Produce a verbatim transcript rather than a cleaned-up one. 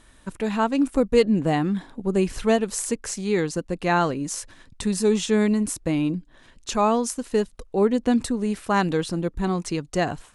After having forbidden them, with a threat of six years at the galleys, to sojourn in Spain, Charles the Fifth ordered them to leave Flanders under penalty of death.